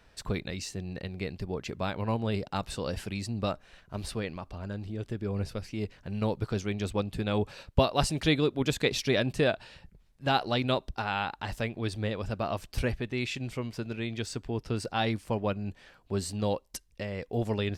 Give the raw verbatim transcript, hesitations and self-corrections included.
it's quite nice and, and getting to watch it back. We're normally absolutely freezing, but I'm sweating my pan in here, to be honest with you, and not because Rangers won two nil. But listen, Craig, look, we'll just get straight into it. That lineup, uh, I think, was met with a bit of trepidation from the Rangers supporters. I, for one, was not uh, overly